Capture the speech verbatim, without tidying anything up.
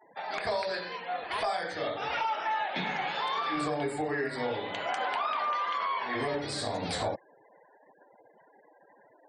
He called it Fire Truck. He was only four years old. He wrote the song. It's called